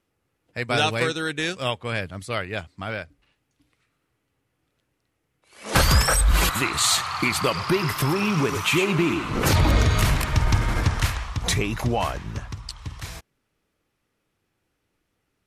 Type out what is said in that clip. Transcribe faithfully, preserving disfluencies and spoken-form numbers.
Hey, by Without the way, further ado. Oh, go ahead. I'm sorry. Yeah, my bad. This is the Big Three with J B. Take one.